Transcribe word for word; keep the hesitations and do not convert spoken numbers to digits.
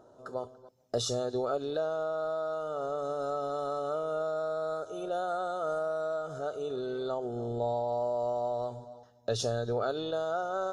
أكبر أشهد أن لا إله إلا الله أشهد أن لا